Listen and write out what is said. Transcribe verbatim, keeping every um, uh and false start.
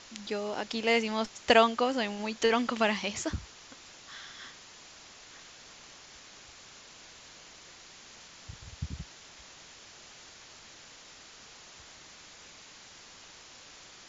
Yo aquí le decimos tronco, soy muy tronco para eso.